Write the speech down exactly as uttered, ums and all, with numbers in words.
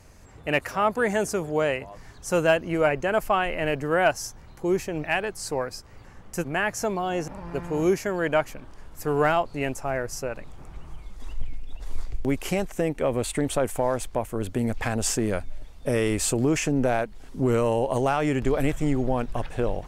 in a comprehensive way so that you identify and address pollution at its source to maximize the pollution reduction throughout the entire setting. We can't think of a streamside forest buffer as being a panacea, a solution that will allow you to do anything you want uphill.